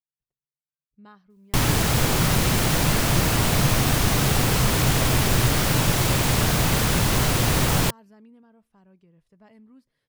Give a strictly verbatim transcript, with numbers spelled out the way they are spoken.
محرومیت سرزمین مرا فرا گرفته و امروز